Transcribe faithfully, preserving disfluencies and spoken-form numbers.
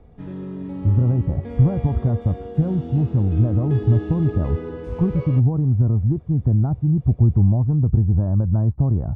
Здравейте! Това е подкастът Чел, слушал, гледал на Storytel, в който си говорим за различните начини, по които можем да преживеем една история.